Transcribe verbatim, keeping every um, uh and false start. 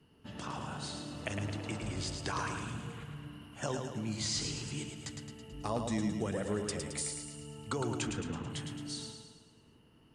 powers, and it is dying. Help me save it. I'll do whatever it takes. Go to the mountains.